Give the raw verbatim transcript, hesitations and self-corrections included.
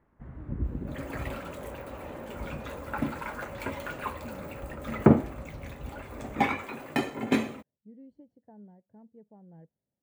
Yürüyüşe çıkanlar, kamp yapanlar,